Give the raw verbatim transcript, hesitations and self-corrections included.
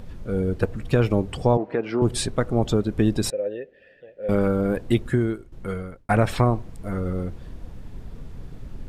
euh, t'as plus de cash dans trois ou quatre jours et que tu sais pas comment te payer tes salariés, euh, et que euh, à la fin, euh,